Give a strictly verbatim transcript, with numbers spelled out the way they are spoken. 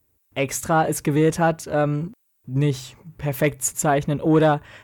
extra es gewählt hat, ähm, nicht perfekt zu zeichnen oder